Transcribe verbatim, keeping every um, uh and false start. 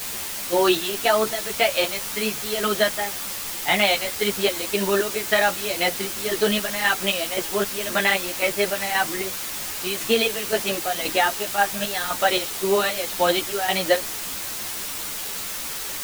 तो ये क्या होता है बेटा, N H three C L हो जाता है है ना, N H three C L. लेकिन बोलोगे सर अब ये N H three C L तो नहीं बनाया आपने, N H four C L बनाया, ये कैसे बनाया आपने? तो इसके लिए बिल्कुल सिंपल है कि आपके पास में यहाँ पर एच टू ओ है, एच पॉजिटिव आयन इधर